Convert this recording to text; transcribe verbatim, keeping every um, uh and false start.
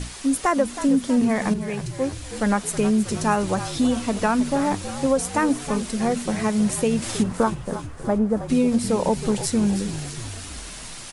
Instead of thinking her ungrateful for not staying to tell what he had done for her, he was thankful to her for having saved his brother by disappearing so opportunely.